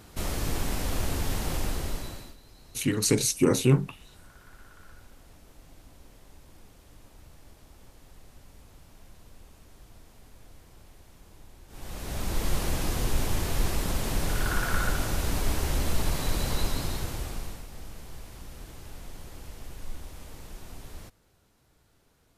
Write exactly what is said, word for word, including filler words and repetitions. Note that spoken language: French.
sur cette situation.